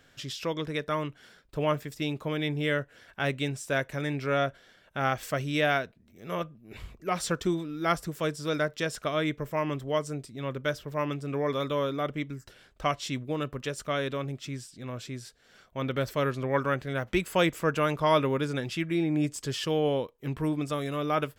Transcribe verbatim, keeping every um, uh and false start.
She struggled to get down to one fifteen coming in here against uh, Kalindra uh, Fahia. You know, lost her two last two fights as well. That Jessica Eye performance wasn't, you know, the best performance in the world, although a lot of people thought she won it. But Jessica Eye, I don't think she's, you know, she's one of the best fighters in the world or anything like that. Big fight for Joanne Calderwood, isn't it? And she really needs to show improvements now. You know, a lot of